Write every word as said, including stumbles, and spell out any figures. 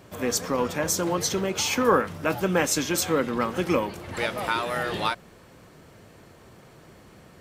This protester wants to make sure that the message is heard around the globe. We have power. Why